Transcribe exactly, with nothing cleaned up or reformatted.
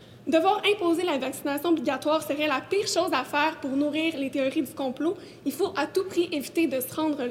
Devoir imposer la vaccination obligatoire serait la pire chose à faire pour nourrir les théories du complot. Il faut à tout prix éviter de se rendre